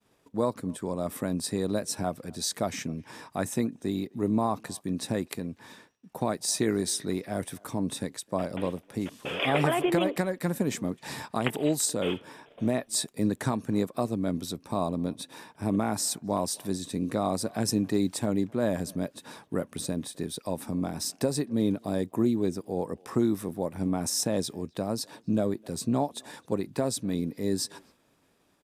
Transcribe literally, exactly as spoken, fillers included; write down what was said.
Welcome to all our friends here. Let's have a discussion. I think the remark has been taken quite seriously out of context by a lot of people. I have, well, I can, I, can, I, can I finish a moment? I have also met in the company of other members of Parliament, Hamas, whilst visiting Gaza, as indeed Tony Blair has met representatives of Hamas. Does it mean I agree with or approve of what Hamas says or does? No, it does not. What it does mean is